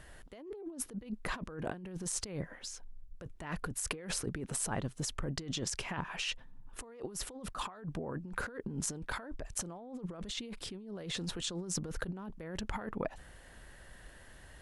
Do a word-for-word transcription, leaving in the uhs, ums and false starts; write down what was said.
Then there was the big cupboard under the stairs, but that could scarcely be the site of this prodigious cache, for it was full of cardboard and curtains and carpets and all the rubbishy accumulations which Elizabeth could not bear to part with.